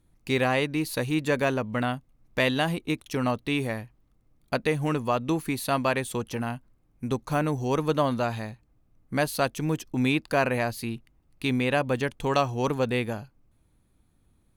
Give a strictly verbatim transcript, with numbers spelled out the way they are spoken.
ਕਿਰਾਏ ਦੀ ਸਹੀ ਜਗ੍ਹਾ ਲੱਭਣਾ ਪਹਿਲਾਂ ਹੀ ਇੱਕ ਚੁਣੌਤੀ ਹੈ, ਅਤੇ ਹੁਣ ਵਾਧੂ ਫੀਸਾਂ ਬਾਰੇ ਸੋਚਣਾ ਦੁੱਖਾਂ ਨੂੰ ਹੋਰ ਵਧਾਉਂਦਾ ਹੈ। ਮੈਂ ਸੱਚਮੁੱਚ ਉਮੀਦ ਕਰ ਰਿਹਾ ਸੀ ਕਿ ਮੇਰਾ ਬਜਟ ਥੋੜ੍ਹਾ ਹੋਰ ਵਧੇਗਾ।